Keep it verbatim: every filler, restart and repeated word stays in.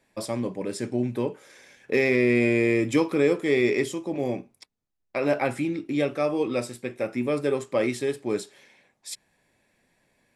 pasando por ese punto, eh, yo creo que eso como, al, al fin y al cabo, las expectativas de los países, pues